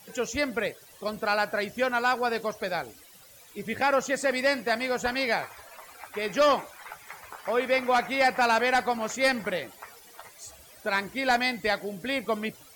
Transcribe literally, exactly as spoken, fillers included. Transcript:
hecho siempre contra la traición al agua de Cospedal. Y fijaros si es evidente, amigos y amigas, que yo hoy vengo aquí a Talavera como siempre, tranquilamente a cumplir con mis